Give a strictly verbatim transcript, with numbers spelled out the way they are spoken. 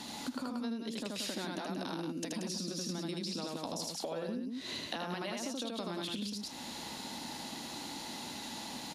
gekommen bin. Ich glaube, ich fange dann an. Da kann ich so ein bisschen meinen Lebenslauf ausrollen. Äh, mein erster Job war mein Studium.